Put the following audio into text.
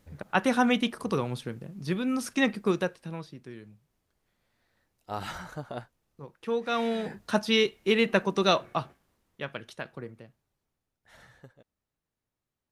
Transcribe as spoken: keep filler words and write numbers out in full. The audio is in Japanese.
なんか当てはめていくことが面白いみたいな。自分の好きな曲を歌って楽しいというよりも、あそう共感を勝ち得れたことが、あ、やっぱり来た、これみたいな。